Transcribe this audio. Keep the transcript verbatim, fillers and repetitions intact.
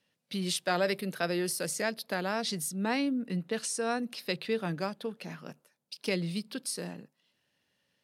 Puis je parlais avec une travailleuse sociale tout à l'heure, j'ai dit même une personne qui fait cuire un gâteau aux carottes, puis qu'elle vit toute seule.